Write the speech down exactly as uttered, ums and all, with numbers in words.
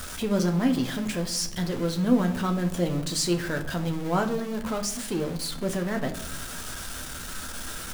She was a mighty huntress, and it was no uncommon thing to see her coming waddling across the fields with a rabbit.